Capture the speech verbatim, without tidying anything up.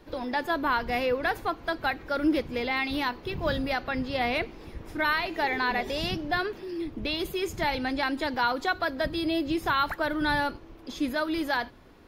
तोंडाचा भाग आहे एवढाच फक्त कट करून घेतलेला आहे आणि ही अख्खी कोलंबी आपण जी आहे फ्राय करणार आहे एकदम देसी स्टाईल, म्हणजे आमच्या गावच्या पद्धतीने जी साफ करून शिजवली जात